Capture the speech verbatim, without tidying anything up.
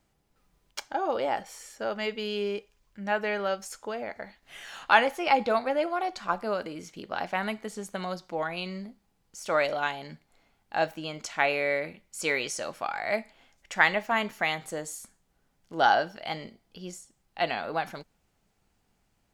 Oh, yes. So maybe another Love Square. Honestly, I don't really want to talk about these people. I find like this is the most boring storyline of the entire series so far. Trying to find Francis love, and he's, I don't know, it went from